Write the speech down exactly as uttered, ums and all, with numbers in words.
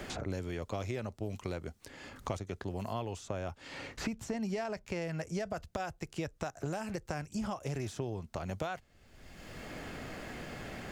levy, joka on hieno punk-levy kahdeksankymmentäluvun alussa. Ja sitten sen jälkeen jäbät päättikin, että lähdetään ihan eri suuntaan. Ja